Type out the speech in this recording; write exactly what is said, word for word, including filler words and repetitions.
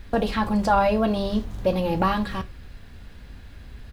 สวัสดีค่ะคุณจอยวันนี้เป็นยังไงบ้างคะ